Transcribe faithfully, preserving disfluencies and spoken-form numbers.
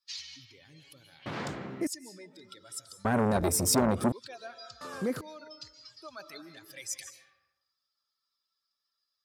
Ideal para ese momento en que vas a tomar una decisión equivocada, mejor tómate una fresca.